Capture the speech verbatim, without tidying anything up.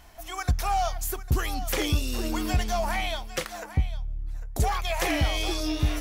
You in the club, Supreme Team. We finna go ham. Quack ham.